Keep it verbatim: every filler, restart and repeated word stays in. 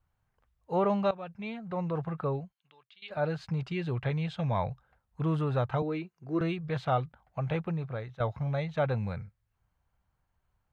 औरंगाबादनि दन्दरफोरखौ द'थि आरो स्निथि जौथाइनि समाव रुजुजाथावै गुरै बेसाल्ट अन्थाइफोरनिफ्राय जावखांनाय जादोंमोन।